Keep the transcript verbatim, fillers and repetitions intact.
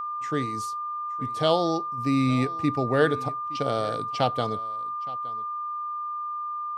trees. You tell the people where to t- ch- uh, chop down the chop down the